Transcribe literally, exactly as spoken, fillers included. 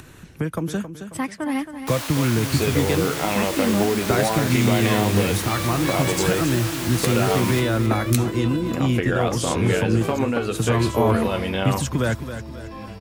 Velkommen til. Tak skal du have. Godt, du vil kigge forbi igen. Der skal vi uh, snakke meget med koncentreret med. Lidt senere, det er ved at lage mod enden i det års Formel et-sæson. Og hvis det skulle være